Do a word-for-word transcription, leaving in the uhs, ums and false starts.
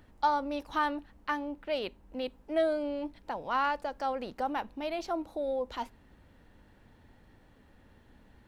เออมีความอังกฤษนิดนึงแต่ว่าจะเกาหลีก็แบบไม่ได้ชมพูพาส